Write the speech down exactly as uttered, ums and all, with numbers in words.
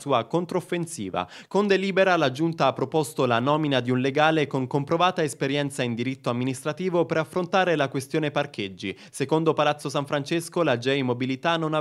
sua controffensiva. Con delibera la Giunta ha proposto la nomina di un legale con comprovata esperienza in diritto amministrativo per affrontare la questione parcheggi. Secondo Palazzo San Francesco la J Mobilità non ha